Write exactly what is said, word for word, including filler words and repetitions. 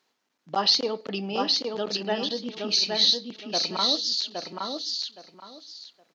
Va ser el primer dels grans edificis termals